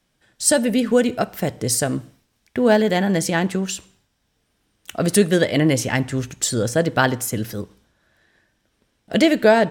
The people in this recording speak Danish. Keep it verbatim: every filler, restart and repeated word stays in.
så vil vi hurtigt opfatte det som, du er lidt ananas i egen juice. Og hvis du ikke ved, hvad ananas i egen juice betyder, så er det bare lidt selvfed. Og det vil gøre, at